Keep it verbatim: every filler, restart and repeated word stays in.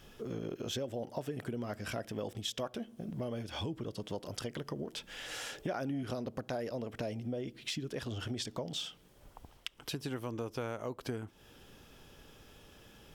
uh, zelf al een afweging kunnen maken, ga ik er wel of niet starten. Waarmee we hopen dat dat wat aantrekkelijker wordt. Ja, en nu gaan de partij, andere partijen niet mee. Ik, ik zie dat echt als een gemiste kans. Wat vindt u ervan dat uh, ook de